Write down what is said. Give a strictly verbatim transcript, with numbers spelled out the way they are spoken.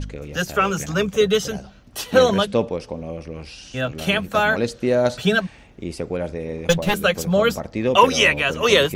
This from this limited edition Tillamook. Pues con los, los, you know, campfire, molestias peanut, y secuelas de, de jugadores like s'mores. Partido, oh yeah, guys. Oh yeah.